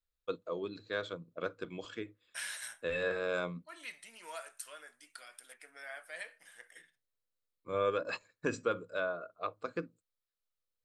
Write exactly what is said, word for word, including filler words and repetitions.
الأول كده عشان أرتب مخي. آم، قول لي اديني وقت وانا اديك وقت، لكن ما فاهم. آه، لا استنى، آه، أعتقد